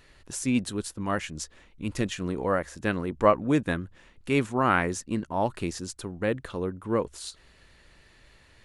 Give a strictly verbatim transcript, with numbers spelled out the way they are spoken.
The seeds which the Martians, intentionally or accidentally, brought with them gave rise, in all cases, to red-colored growths.